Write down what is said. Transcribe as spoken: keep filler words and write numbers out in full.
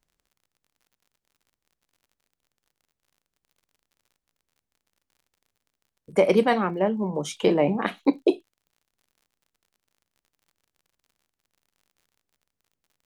تقريبا عامله لهم مشكله يعني.